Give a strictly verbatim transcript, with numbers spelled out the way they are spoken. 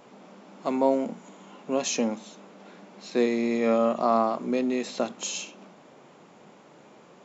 Among Russians there are many such.